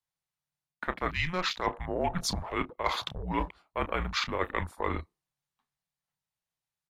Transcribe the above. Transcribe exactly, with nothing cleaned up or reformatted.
Katharina starb morgens um halb acht Uhr an einem Schlaganfall.